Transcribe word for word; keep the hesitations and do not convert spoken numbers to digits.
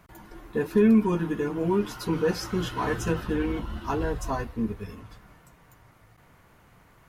Der Film wurde wiederholt zum besten Schweizer Film aller Zeiten gewählt.